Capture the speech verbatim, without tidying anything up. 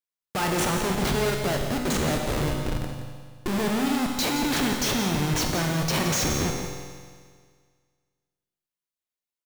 by this author before, but it was lovely. We're meeting two different teams from Tennessee.